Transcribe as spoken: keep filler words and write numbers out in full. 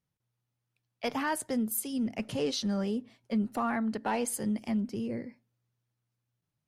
It has been seen occasionally in farmed bison and deer.